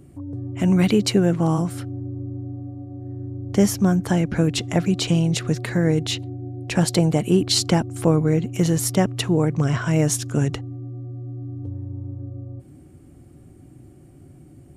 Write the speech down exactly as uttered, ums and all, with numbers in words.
and ready to evolve. This month I approach every change with courage, trusting that each step forward is a step toward my highest good.